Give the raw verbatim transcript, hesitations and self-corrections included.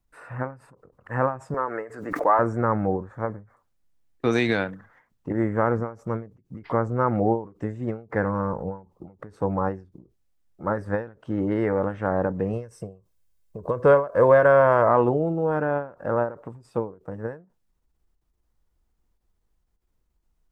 Relacion- Relacionamento de quase namoro, sabe? Tô ligado. Tive vários relacionamentos de quase namoro. Teve um que era uma, uma, uma pessoa mais, mais velha que eu, ela já era bem assim. Enquanto ela, eu era aluno, era, ela era professora, tá entendendo?